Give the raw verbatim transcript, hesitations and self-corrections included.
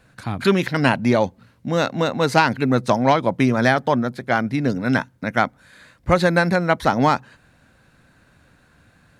คือมีขนาดเดียวเมื่อเมื่อเมื่อสร้างขึ้นมาสองร้อยกว่าปีมาแล้วต้นรัชกาลที่หนึ่งนั่นน่ะนะครับเพราะฉะนั้นท่านรับสั่งว่า